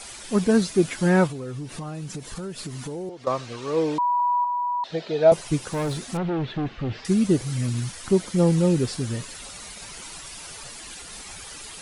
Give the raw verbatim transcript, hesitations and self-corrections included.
Or does the traveler who finds a purse of gold on the road pick it up because others who preceded him took no notice of it?